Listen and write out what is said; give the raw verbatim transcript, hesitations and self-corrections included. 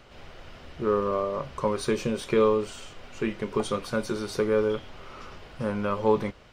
your uh, conversation skills, so you can put some sentences together, and uh, holding